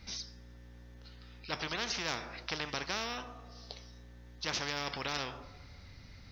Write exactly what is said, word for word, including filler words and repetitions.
La primera entidad que la embargaba ya se había evaporado.